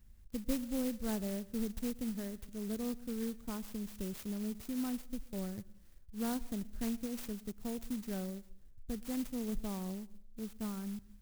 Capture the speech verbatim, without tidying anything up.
The big boy brother who had taken her to the little Carew crossing station only two months before, rough and prankish as the colt he drove, but gentle withal, was gone.